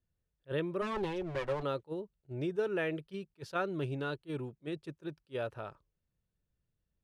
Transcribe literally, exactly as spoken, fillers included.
रेम्ब्रांdt ने मैडोना को नीदरलैंड की किसान महिना के रूप में चित्रित किया था।